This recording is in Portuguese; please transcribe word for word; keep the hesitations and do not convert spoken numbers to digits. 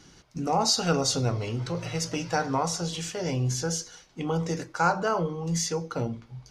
Nosso relacionamento é respeitar nossas diferenças e manter cada um em seu campo.